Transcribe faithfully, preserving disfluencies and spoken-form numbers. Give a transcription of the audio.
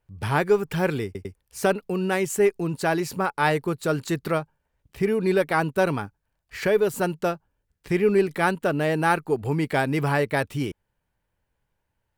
भागवथरले सन् उन्नाइस सय उन्चालिसमा आएको चलचित्र थिरुनिलकान्तरमा शैव सन्त थिरुनिलकान्त नयनारको भूमिका निभाएका थिए।